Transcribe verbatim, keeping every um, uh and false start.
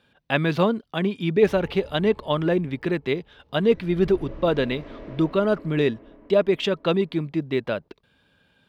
Amazon आणि eBay सारखे अनेक ऑनलाईन विक्रेते अनेक विविध उत्पादने दुकानात मिळेल त्यापेक्षा कमी किंमतीत देतात.